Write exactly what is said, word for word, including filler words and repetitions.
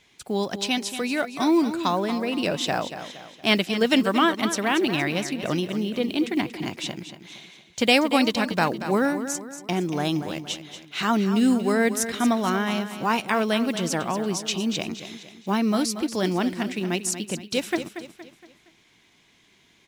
School a chance for your own call-in radio show. And if you live in Vermont and surrounding areas, you don't even need an internet connection. Today we're going to talk about words and language, how new words come alive, why our languages are always changing, why most people in one country might speak a different